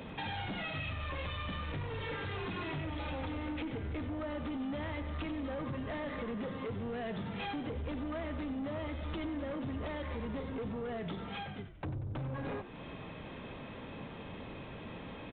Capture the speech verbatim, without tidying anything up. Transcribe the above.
ابواب الناس كلمة وبالاخر دق ابوابي، دق ابواب الناس كلمة وبالاخر دق ابوابي.